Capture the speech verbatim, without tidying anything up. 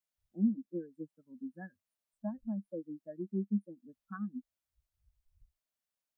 and irresistible desserts. Start by saving thirty-three percent with Prime.